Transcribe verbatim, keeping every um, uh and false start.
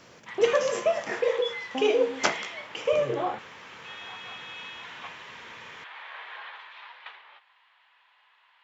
can, cannot.